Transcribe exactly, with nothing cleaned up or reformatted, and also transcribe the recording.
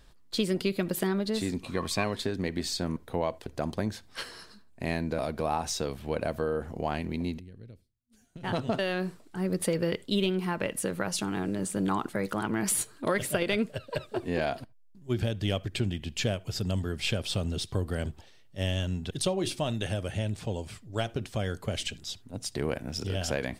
Cheese and cucumber sandwiches? Cheese and cucumber sandwiches, maybe some co-op dumplings, and uh, a glass of whatever wine we need to get rid of. Yeah, the, I would say the eating habits of restaurant owners are not very glamorous or exciting. Yeah. We've had the opportunity to chat with a number of chefs on this program, and it's always fun to have a handful of rapid-fire questions. Let's do it. This is yeah. exciting.